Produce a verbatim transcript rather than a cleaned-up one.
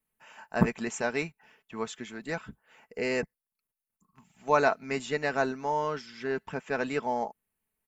avec les saris, tu vois ce que je veux dire? Et voilà, mais généralement, je préfère lire en,